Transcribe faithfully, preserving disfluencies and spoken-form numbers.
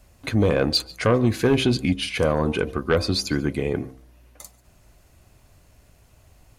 Commands: Charlie finishes each challenge and progresses through the game.